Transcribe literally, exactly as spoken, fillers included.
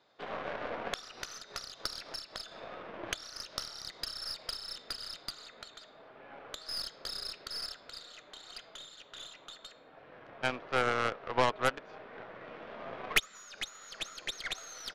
And uh, about rabbits?